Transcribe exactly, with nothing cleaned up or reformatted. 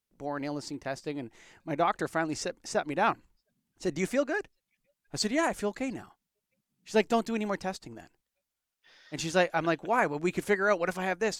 newborn illness testing, and my doctor finally set, set me down. Said, do you feel good? I said, yeah, I feel okay now. She's like, don't do any more testing then. And she's like, I'm like, why? Well, we could figure out, what if I have this?